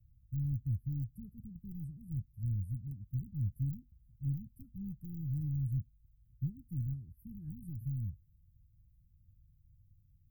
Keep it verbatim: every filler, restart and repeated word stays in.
Ngay từ khi chưa có thông tin rõ rệt về dịch bệnh covid mười chín đến trước nguy cơ lây lan dịch, những chỉ đạo phương án dự phòng